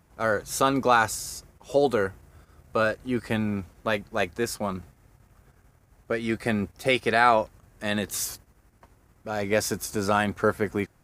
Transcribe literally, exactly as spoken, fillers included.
or sunglass holder, but you can, like like this one, but you can take it out and it's, I guess it's designed perfectly.